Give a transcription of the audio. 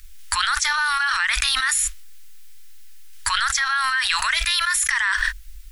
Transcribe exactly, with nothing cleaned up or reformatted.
この茶碗は割れています。この茶碗は汚れていますから。